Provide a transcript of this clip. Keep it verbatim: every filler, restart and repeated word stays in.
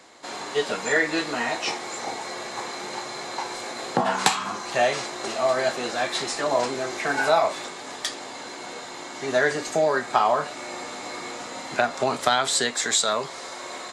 It's a very good match. Okay, the R F is actually still on, never turned it off. See, there's its forward power, about point five six or so.